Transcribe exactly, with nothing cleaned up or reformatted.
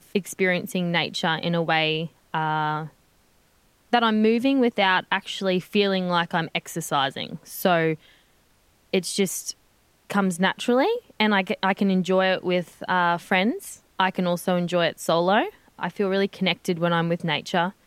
experiencing nature in a way uh, that I'm moving without actually feeling like I'm exercising. So it's just comes naturally, and I, I can enjoy it with uh, friends. I can also enjoy it solo. I feel really connected when I'm with nature.